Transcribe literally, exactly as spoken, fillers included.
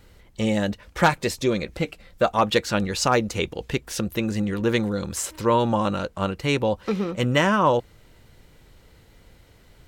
and practice doing it. Pick the objects on your side table. Pick some things in your living rooms. Throw them on a on a table. Mm-hmm. And now